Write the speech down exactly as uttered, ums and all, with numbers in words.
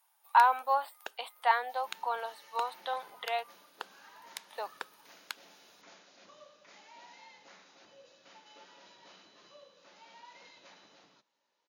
ambos estando con los Boston Red Sox.